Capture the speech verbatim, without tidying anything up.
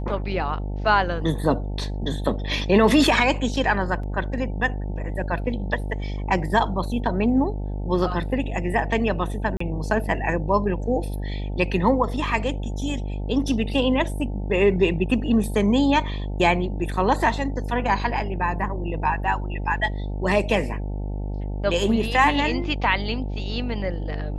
طبيعة فعلا. بالظبط بالظبط، لانه في شي حاجات كتير انا ذكرت لك بك ذكرت لك بس اجزاء بسيطه منه، اه وذكرت لك اجزاء تانية بسيطه من مسلسل ابواب الخوف. لكن هو في حاجات كتير انت بتلاقي نفسك ب- ب- بتبقي مستنيه، يعني بتخلصي عشان تتفرجي على الحلقه اللي بعدها واللي بعدها واللي بعدها وهكذا. طب لان قوليلي، فعلا انتي اتعلمتي ايه من ال